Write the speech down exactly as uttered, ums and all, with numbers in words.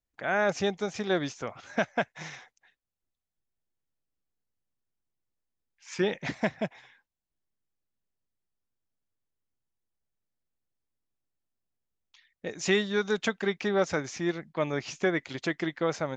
Ah, sí, entonces sí lo he visto. Sí. Eh, sí, yo de hecho creí que ibas a decir, cuando dijiste de cliché, creí que ibas a